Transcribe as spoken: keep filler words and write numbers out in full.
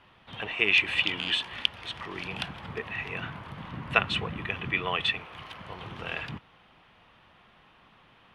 and here's your fuse, this green bit here. That's what you're going to be lighting on them there.